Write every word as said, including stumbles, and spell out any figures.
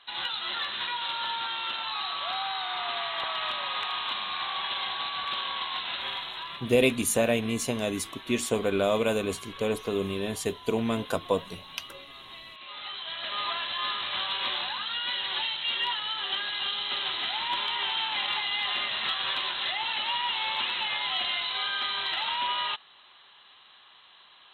Derek y Sarah inician a discutir sobre la obra del escritor estadounidense Truman Capote.